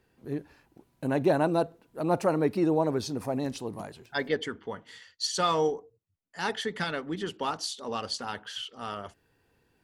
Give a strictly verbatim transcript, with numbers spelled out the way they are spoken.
And again, I'm not I'm not trying to make either one of us into financial advisors. I get your point. So actually kind of, we just bought a lot of stocks uh,